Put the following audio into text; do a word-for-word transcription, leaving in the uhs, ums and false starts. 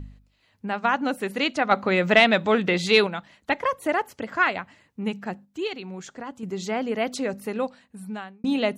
Navadno se srečava, ko je vreme bolj deževno. Takrat se rad sprehaja. Nekateri mu v škrati deželi rečejo celo znanilec